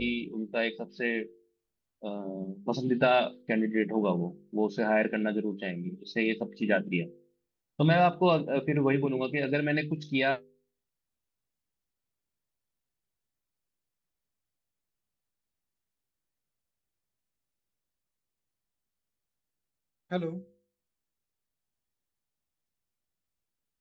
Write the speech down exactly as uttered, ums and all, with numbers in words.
कि उनका एक सबसे अ, पसंदीदा कैंडिडेट होगा, वो वो उसे हायर करना जरूर चाहेंगे, इससे ये सब चीज आती है। तो मैं आपको अ, फिर वही बोलूंगा कि अगर मैंने कुछ किया हेलो।